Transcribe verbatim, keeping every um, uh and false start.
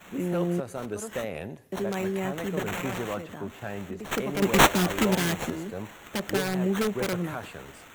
This helps us understand that mechanical and physiological changes anywhere along the system will have repercussions